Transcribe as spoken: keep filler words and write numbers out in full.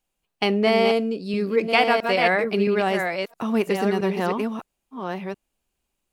And then you re- get up there and you realize, oh, wait, there's another hill. Oh, I heard